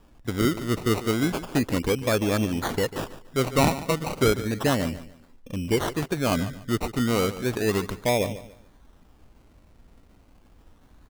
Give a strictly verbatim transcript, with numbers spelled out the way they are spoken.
The route was reversed frequented by the enemy ships was not of the Strait of Magellan, and this was the run which the Moors was ordered to follow.